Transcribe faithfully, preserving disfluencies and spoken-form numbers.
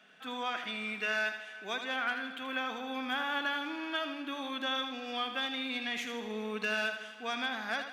وحيدا وجعلت له مالا ممدودا وبنين شهودا ومهدت